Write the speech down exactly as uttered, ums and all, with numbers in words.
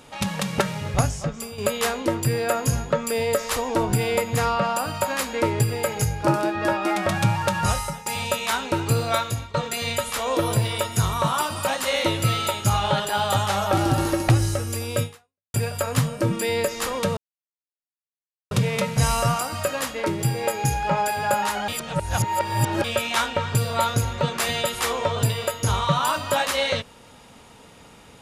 भस्मी अंग अंग में सोहे नाग गले में काला, भस्मी अंग अंग में सोहे नाग गले में काला, भस्मी अंग अंग में सोहे नाग गले में काला, भस्मी अंग अंग में सोहे नाग गले।